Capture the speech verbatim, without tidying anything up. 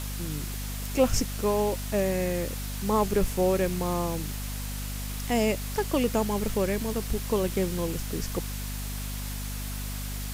κλασικό ε, μαύρο φόρεμα, ε, τα κολλητά μαύρα φορέματα που κολακεύουν όλες τις κοπ